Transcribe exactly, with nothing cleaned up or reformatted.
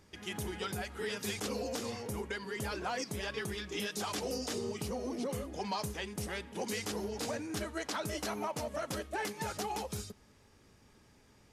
It to you like crazy glue. Now them realize we are the real deja vu. You come up and tread to me crew. When lyrically I'm above everything you do.